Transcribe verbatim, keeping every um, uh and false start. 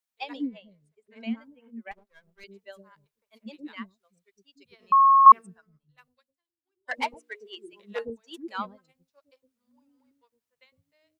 Emmy Haynes is the managing director of Bridge Building, an international strategic communications company. Her expertise includes deep knowledge